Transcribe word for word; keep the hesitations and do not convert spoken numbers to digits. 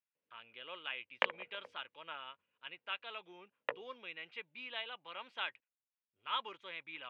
हांगेलो लायटीचो मिटर सारको ना आनी ताका लागून दोन म्हयन्यांचें बील आयलां भरमसाट. ना भरचो हें बील हांव.